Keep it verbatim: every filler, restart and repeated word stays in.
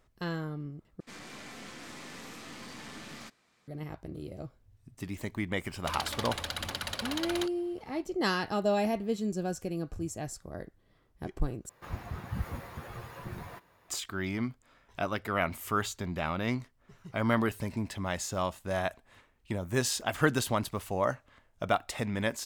um, going to happen to you. Did you think we'd make it to the hospital? I I did not, although I had visions of us getting a police escort at points. Scream at like around First and Downing. I remember thinking to myself that, you know, this, I've heard this once before, about ten minutes